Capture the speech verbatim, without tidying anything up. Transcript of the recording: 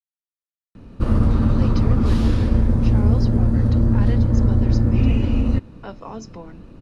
Later in life, Charles Robert added his mother's maiden name of Osborne.